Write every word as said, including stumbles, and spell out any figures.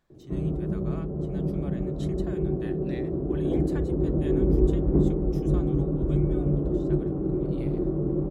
진행이 되다가 지난 주말에는 칠 차였는데 네. 원래 일 차 집회 때는 주최 측 추산으로 오백 명부터 시작을 했거든요. 예.